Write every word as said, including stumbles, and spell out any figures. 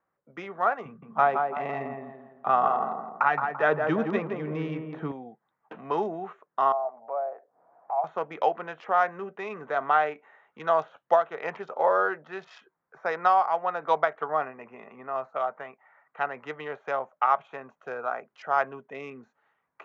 be running. Like, and um, I, I do think you need to move, um, but also be open to try new things that might, you know, spark your interest, or just say, no, I want to go back to running again, you know? So I think kind of giving yourself options to, like, try new things